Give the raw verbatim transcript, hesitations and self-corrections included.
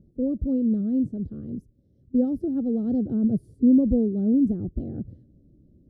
four point nine sometimes. We also have a lot of um, assumable loans out there.